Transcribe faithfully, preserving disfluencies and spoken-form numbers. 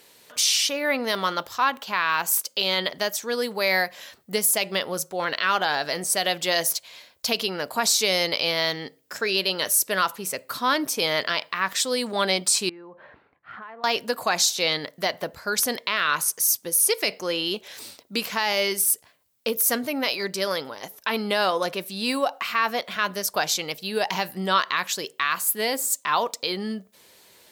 sharing them on the podcast. And that's really where this segment was born out of. Instead of just taking the question and creating a spin-off piece of content, I actually wanted to highlight the question that the person asked specifically because it's something that you're dealing with. I know, like if you haven't had this question, if you have not actually asked this out in